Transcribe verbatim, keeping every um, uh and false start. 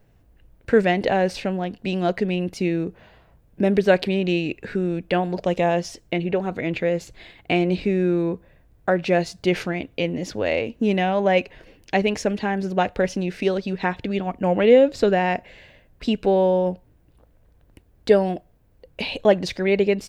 prevent us from like being welcoming to members of our community who don't look like us and who don't have our interests and who are just different in this way, you know? Like, I think sometimes as a Black person, you feel like you have to be normative so that people don't like discriminate against